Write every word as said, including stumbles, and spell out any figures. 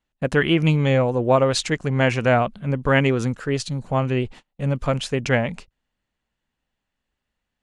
At their evening meal, the water was strictly measured out, and the brandy was increased in quantity in the punch they drank.